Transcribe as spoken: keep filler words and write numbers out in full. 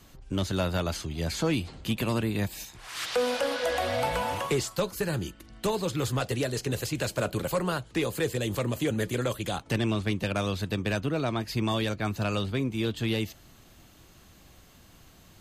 no se las da la suya. Soy Kike Rodríguez. Stock Ceramic. Todos los materiales que necesitas para tu reforma te ofrece la información meteorológica. Tenemos veinte grados de temperatura, la máxima hoy alcanzará los veintiocho y hay